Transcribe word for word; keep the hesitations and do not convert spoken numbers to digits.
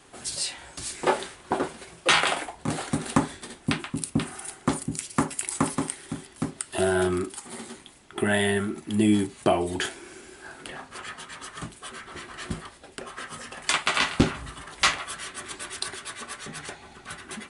Um, Graham New Bold.